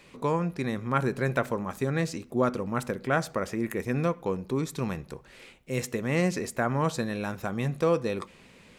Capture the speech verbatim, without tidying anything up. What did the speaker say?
punto com tiene más de treinta formaciones y cuatro masterclass para seguir creciendo con tu instrumento. Este mes estamos en el lanzamiento del